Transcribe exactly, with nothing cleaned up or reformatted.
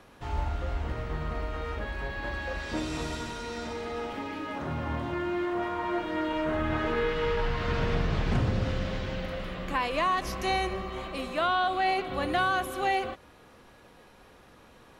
Kayachtin, Yowit, Wanoswit.